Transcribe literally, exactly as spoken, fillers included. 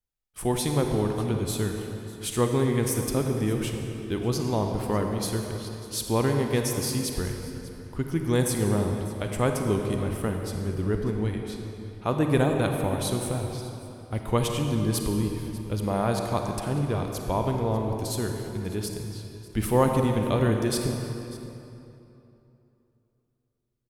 Forcing my board under the surf, struggling against the tug of the ocean, it wasn't long before I resurfaced, spluttering against the sea spray. Quickly glancing around, I tried to locate my friends amid the rippling waves. How'd they get out that far so fast? I questioned in disbelief as my eyes caught the tiny dots bobbing along with the surf in the distance. Before I could even utter a disconnect,